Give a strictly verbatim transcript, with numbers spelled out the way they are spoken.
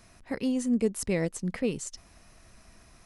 Her ease and good spirits increased.